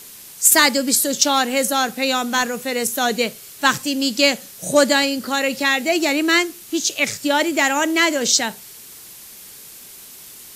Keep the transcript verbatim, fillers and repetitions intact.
صد و بیست و چهار هزار پیامبر رو فرستاده. وقتی میگه خدا این کارو کرده یعنی من هیچ اختیاری در آن نداشتم.